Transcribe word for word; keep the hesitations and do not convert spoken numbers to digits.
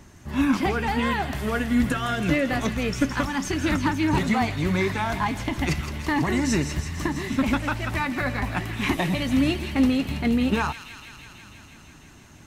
Check what have you out. What have you done? Dude, that's a beast. I want to sit here and have you have did a bite. You, you made that? I did. What is it? It's a Shipyard Burger. It is meat and meat and meat. Yeah.